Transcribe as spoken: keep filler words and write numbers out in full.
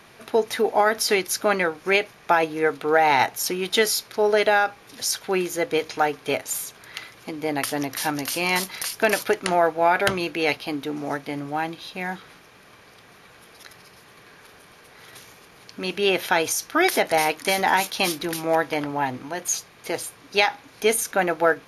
pull too hard, so it's going to rip by your brad. So you just pull it up, squeeze a bit like this. And then I'm going to come again. I'm going to put more water. Maybe I can do more than one here. Maybe if I spray the bag, then I can do more than one. Let's just, yeah, this is going to work